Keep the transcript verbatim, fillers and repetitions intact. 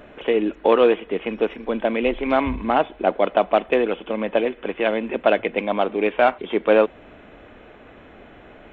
el oro de setecientos cincuenta milésimas más la cuarta parte de los otros metales, precisamente para que tenga más dureza y se pueda